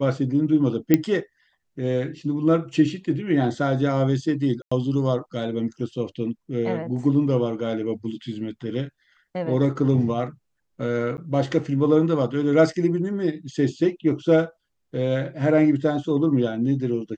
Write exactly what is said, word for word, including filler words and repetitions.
bahsedildiğini duymadım. Peki e, şimdi bunlar çeşitli değil mi? Yani sadece A W S değil. Azure'u var galiba Microsoft'un. E, Evet, Google'un da var galiba bulut hizmetleri. evet. Oracle'ın var. E, başka firmaların da var. Öyle rastgele birini mi seçsek yoksa e, herhangi bir tanesi olur mu yani? Nedir oradaki